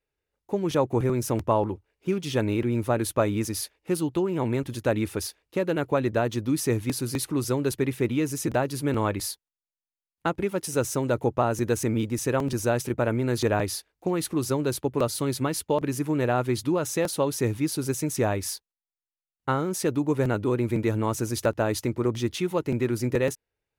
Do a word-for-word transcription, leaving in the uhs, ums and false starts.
Como já ocorreu em São Paulo, Rio de Janeiro e em vários países, resultou em aumento de tarifas, queda na qualidade dos serviços e exclusão das periferias e cidades menores. A privatização da Copasa e da CEMIG será um desastre para Minas Gerais, com a exclusão das populações mais pobres e vulneráveis do acesso aos serviços essenciais. A ânsia do governador em vender nossas estatais tem por objetivo atender os interesses